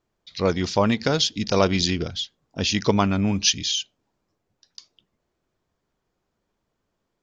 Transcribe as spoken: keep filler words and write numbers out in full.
radiofòniques i televisives, així com en anuncis.